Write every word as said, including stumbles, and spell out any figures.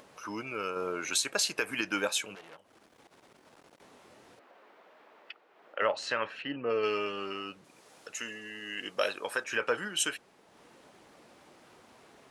Clown. Euh, je sais pas si t'as vu les deux versions d'ailleurs. Alors c'est un film. Euh, tu, bah, en fait, tu l'as pas vu ce film?